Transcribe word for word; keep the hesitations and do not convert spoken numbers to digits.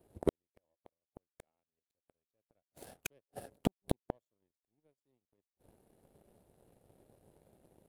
quelli che ho parlato con Gianni, eccetera, eccetera. Cioè tutti possono iscriversi in questo